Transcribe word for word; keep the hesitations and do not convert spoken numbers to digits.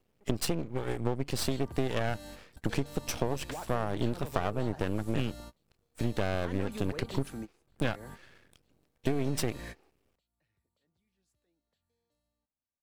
en ting, hvor, hvor vi kan se det, det er, du kan ikke få torsk fra indre farvand i Danmark med, mm. fordi der er, vi har, den er kaput. Ja. Det er jo en ting.